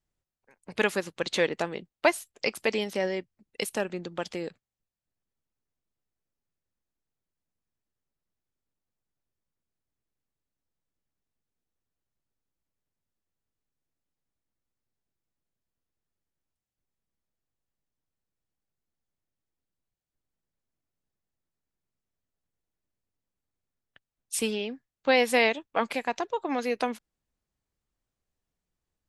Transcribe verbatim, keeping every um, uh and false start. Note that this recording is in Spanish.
pero fue súper chévere también. Pues experiencia de estar viendo un partido. Sí, puede ser, aunque acá tampoco hemos sido tan...